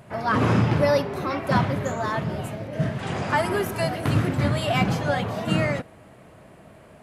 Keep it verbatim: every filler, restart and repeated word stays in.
A lot. Really pumped up with the loud music. I think it was good because you could really actually like hear